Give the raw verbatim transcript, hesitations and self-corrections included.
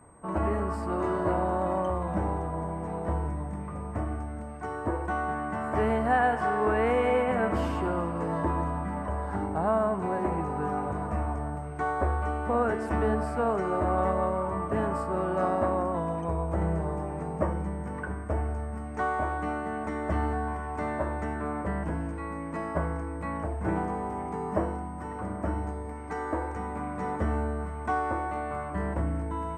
Been so long. Fate has a way of showing I'm where you belong. Oh, it's been so long, been so long.